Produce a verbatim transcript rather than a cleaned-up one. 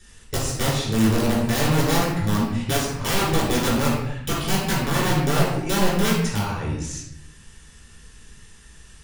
especially when a family income is hardly big enough to keep the good and both ill neckties.